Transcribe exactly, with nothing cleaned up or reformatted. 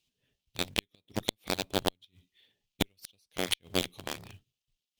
Nadbiegła druga fala powodzi i roztrzaskała się o wilkołanie.